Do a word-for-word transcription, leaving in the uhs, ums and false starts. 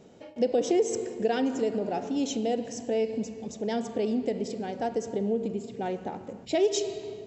Depășesc granițele etnografiei și merg spre, cum spuneam, spre interdisciplinaritate, spre multidisciplinaritate. Și aici